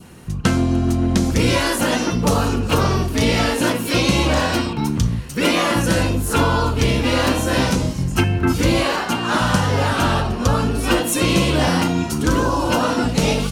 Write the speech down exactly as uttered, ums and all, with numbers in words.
Wir sind bunt und wir sind viele. Wir sind so, wie wir sind. Wir alle haben unsere Ziele. Du und ich.